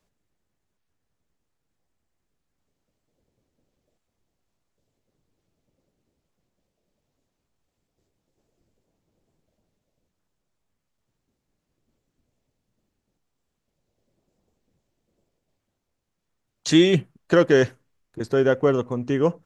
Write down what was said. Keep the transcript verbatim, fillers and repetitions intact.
Sí, creo que, que estoy de acuerdo contigo.